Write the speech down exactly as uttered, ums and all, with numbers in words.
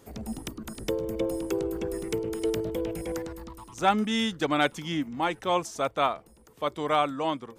Zambie jamanatigi Michael Sata fatora Londres